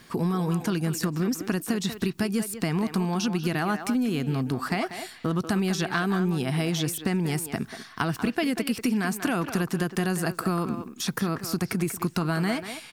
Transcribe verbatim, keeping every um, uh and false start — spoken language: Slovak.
umelú inteligenciu. Viem si predstaviť, že v prípade spamu to môže byť relatívne jednoduché, lebo tam je, že áno, nie, hej, že spam, nespam. Ale v prípade takých tých nástrojov, ktoré teda teraz ako však sú také diskutované,